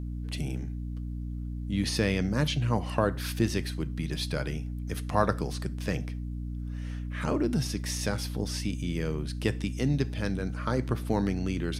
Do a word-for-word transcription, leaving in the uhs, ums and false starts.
team. You say, imagine how hard physics would be to study if particles could think. How do the successful C E Os get the independent, high-performing leaders